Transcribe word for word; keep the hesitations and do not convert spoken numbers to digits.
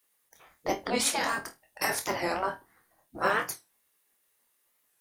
De polysje hat efterhelle wa't